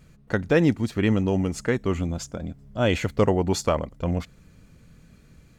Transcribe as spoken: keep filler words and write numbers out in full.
когда-нибудь время No Man's Sky тоже настанет. А, еще второго Дустана, потому что